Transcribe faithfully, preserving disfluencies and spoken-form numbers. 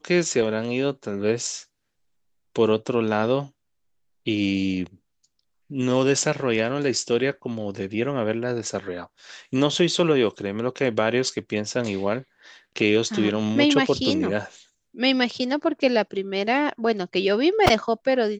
que se habrán ido tal vez por otro lado y no desarrollaron la historia como debieron haberla desarrollado. No soy solo yo, créeme lo que hay varios que piensan igual, que ellos Ajá, tuvieron me mucha imagino. oportunidad. Me imagino porque la primera, bueno, que yo vi me dejó, pero di-